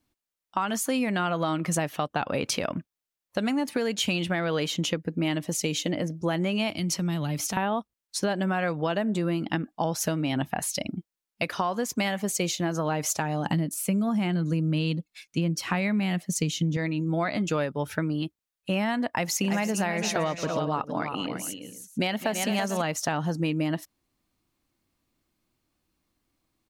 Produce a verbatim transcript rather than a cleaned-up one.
Honestly, you're not alone because I felt that way too. Something that's really changed my relationship with manifestation is blending it into my lifestyle so that no matter what I'm doing, I'm also manifesting. I call this manifestation as a lifestyle, and it's single-handedly made the entire manifestation journey more enjoyable for me, and I've seen I've my seen desire my show up show with a lot more ease. ease. Manifesting as a lifestyle has made manifestation